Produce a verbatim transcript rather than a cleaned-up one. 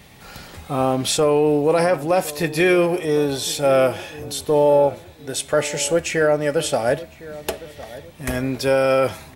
Um, so what I have left to do is uh, install this pressure switch here on the other side, and uh,